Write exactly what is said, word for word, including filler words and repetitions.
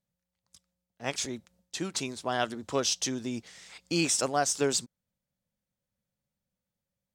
Actually, two teams might have to be pushed to the east unless there's